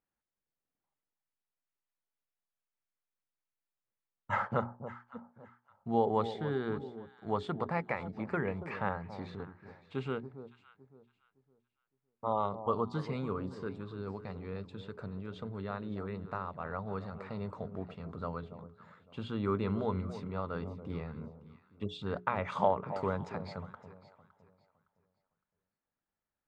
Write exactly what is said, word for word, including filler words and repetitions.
我我是我是不太敢一个人看，其实就是啊，我我之前有一次，就是我感觉就是可能就生活压力有点大吧，然后我想看一点恐怖片，不知道为什么，就是有点莫名其妙的一点，就是爱好了，突然产生。